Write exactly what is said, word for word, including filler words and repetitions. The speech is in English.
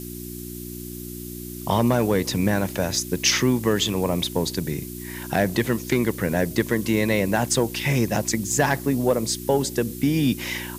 on my way to manifest the true version of what I'm supposed to be. I have different fingerprint, I have different D N A, and that's okay. That's exactly what I'm supposed to be.